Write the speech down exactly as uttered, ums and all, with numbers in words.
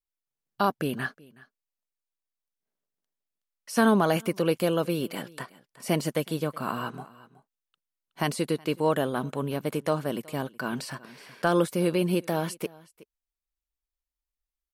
Apina. Sanomalehti tuli kello viideltä. Sen se teki joka aamu. Hän sytytti vuodenlampun ja veti tohvelit jalkaansa. Tallusti hyvin hitaasti.